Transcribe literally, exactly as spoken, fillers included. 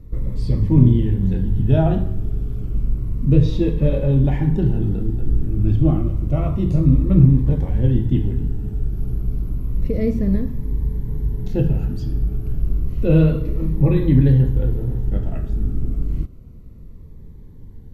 السيمفونية المزاج الإذاعي باش لحنت لها المجموعة من القطع، عطيتها منهم القطعة هذه تيفولي. في أي سنة؟ ثلاثة وخمسين. وريني بالله قطعة.